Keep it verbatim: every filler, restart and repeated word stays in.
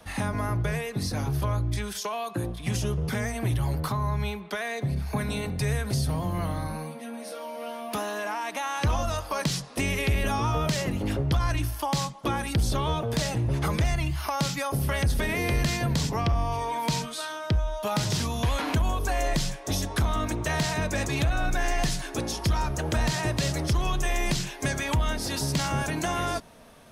Had my babies, I fucked you so good, you should pay me. Don't call me baby when you did me so wrong. But I got all of what you did already. Body for body, so petty. How many of your friends fit in my roles? But you wouldn't know that. You should call me that, baby, a mess. But you dropped the bag, baby, truth is, maybe once just not enough.